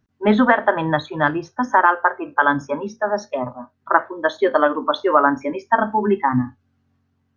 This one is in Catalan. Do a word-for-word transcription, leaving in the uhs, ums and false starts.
Més obertament nacionalista serà el Partit Valencianista d'Esquerra, refundació de l'Agrupació Valencianista Republicana.